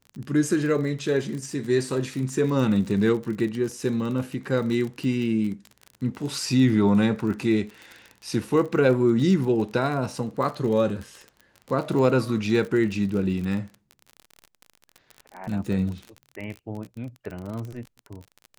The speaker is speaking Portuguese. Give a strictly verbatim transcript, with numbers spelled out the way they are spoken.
Por isso, geralmente, a gente se vê só de fim de semana, entendeu? Porque dia de semana fica meio que impossível, né? Porque se for pra eu ir e voltar, são quatro horas. Quatro horas do dia perdido ali, né? Caramba, é Entende? muito tempo em trânsito.